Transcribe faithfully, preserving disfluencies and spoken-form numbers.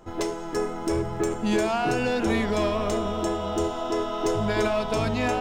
y al rigor del otoño.